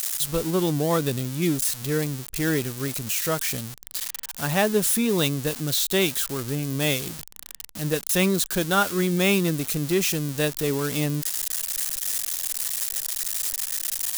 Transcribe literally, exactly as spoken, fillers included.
was but little more than a youth during the period of Reconstruction, I had the feeling that mistakes were being made, and that things could not remain in the condition that they were in.